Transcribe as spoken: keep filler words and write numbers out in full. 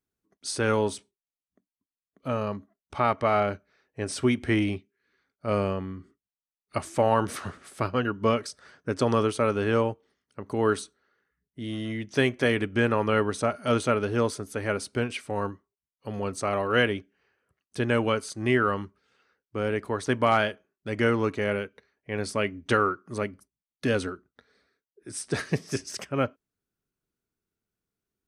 sells um, Popeye and Sweet Pea um, a farm for five hundred bucks that's on the other side of the hill. Of course, you'd think they'd have been on the other side of the hill since they had a spinach farm on one side already to know what's near them. But, of course, they buy it. They go look at it, and it's like dirt. It's like desert. It's, it's just kind of